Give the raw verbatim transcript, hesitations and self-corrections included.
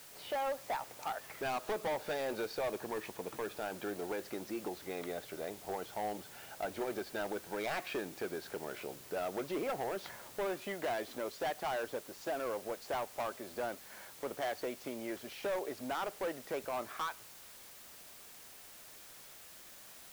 show, South Park. Now, football fans uh, saw the commercial for the first time during the Redskins-Eagles game yesterday. Horace Holmes uh, joins us now with reaction to this commercial. Uh, what did you hear, Horace? Well, as you guys know, satire is at the center of what South Park has done for the past eighteen years. The show is not afraid to take on hot